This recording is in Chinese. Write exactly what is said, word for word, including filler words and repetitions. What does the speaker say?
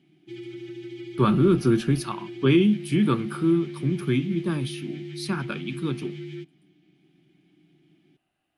短萼紫锤草为桔梗科铜锤玉带属下的一个种。